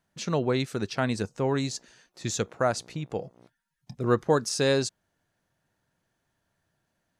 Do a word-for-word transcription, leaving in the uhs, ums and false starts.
intentional way for the Chinese authorities to suppress people. The report says